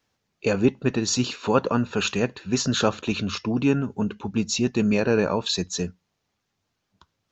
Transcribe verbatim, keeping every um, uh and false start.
Er widmete sich fortan verstärkt wissenschaftlichen Studien und publizierte mehrere Aufsätze.